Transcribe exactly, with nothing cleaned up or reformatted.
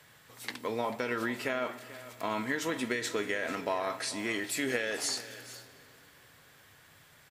a lot better recap. Um, here's what you basically get in a box. You get your two hits.